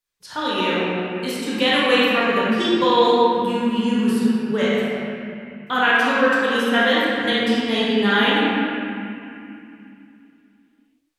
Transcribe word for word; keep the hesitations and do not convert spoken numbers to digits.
tell you is to get away from the people you use with. On October twenty-seventh, nineteen ninety-nine,